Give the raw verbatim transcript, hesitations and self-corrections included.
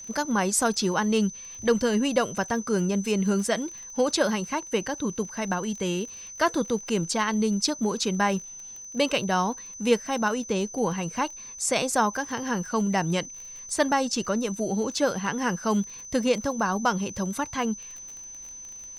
các máy soi chiếu an ninh, đồng thời huy động và tăng cường nhân viên hướng dẫn, hỗ trợ hành khách về các thủ tục khai báo y tế, các thủ tục kiểm tra an ninh trước mỗi chuyến bay. Bên cạnh đó, việc khai báo y tế của hành khách sẽ do các hãng hàng không đảm nhận. Sân bay chỉ có nhiệm vụ hỗ trợ hãng hàng không thực hiện thông báo bằng hệ thống phát thanh